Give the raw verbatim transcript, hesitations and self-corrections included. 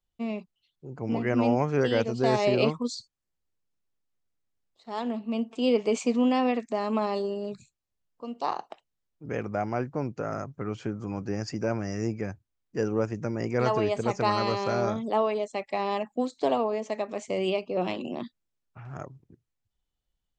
No Como es que no, si mentir, acabaste o de sea, es, decirlo. jus- o sea, no es mentir, es decir una verdad mal contada. Verdad mal contada, pero si tú no tienes cita médica, ya tú la cita médica la La voy a tuviste la semana sacar, pasada. la voy a sacar, justo la voy a sacar para ese día, qué vaina. Ajá,